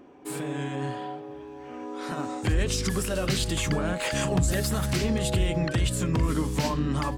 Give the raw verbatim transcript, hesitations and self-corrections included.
Bitch, du bist leider richtig wack. Und selbst nachdem ich gegen dich zu null gewonnen hab,